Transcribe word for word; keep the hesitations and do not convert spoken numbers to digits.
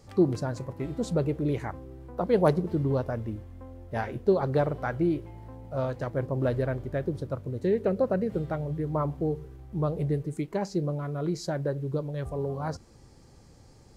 Itu misalnya seperti itu sebagai pilihan. Tapi yang wajib itu dua tadi. Ya, itu agar tadi eh, capaian pembelajaran kita itu bisa terpenuhi. Jadi contoh tadi tentang dia mampu mengidentifikasi, menganalisa dan juga mengevaluasi